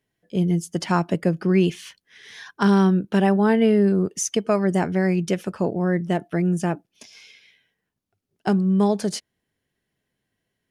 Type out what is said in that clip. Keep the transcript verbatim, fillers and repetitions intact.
and it's the topic of grief. Um, but I want to skip over that very difficult word that brings up a multitude